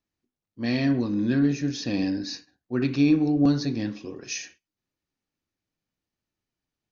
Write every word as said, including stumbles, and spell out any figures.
Man will nourish your sands, where the game will once again flourish.